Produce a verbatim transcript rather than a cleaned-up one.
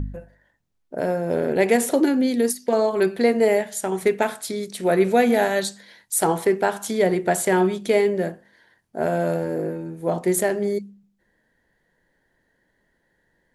Euh, la gastronomie, le sport, le plein air, ça en fait partie. Tu vois, les voyages, ça en fait partie. Aller passer un week-end, euh, voir des amis.